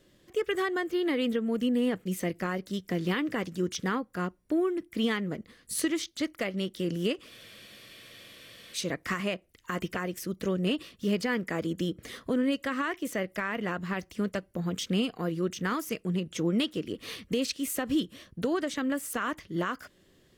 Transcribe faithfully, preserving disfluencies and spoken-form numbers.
भारतीय प्रधानमंत्री नरेंद्र मोदी ने अपनी सरकार की कल्याणकारी योजनाओं का पूर्ण क्रियान्वयन सुनिश्चित करने के लिए रखा है। आधिकारिक सूत्रों ने यह जानकारी दी। उन्होंने कहा कि सरकार लाभार्थियों तक पहुंचने और योजनाओं से उन्हें जोड़ने के लिए देश की सभी दो दशमलव सात लाख